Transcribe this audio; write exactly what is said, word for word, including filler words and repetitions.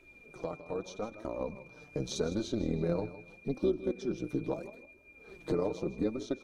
clock parts dot com and send us an email. Include pictures if you'd like. You can also give us a